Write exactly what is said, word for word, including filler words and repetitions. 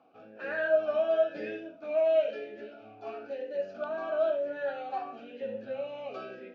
I love you, baby. Under this bottle that I need you, baby.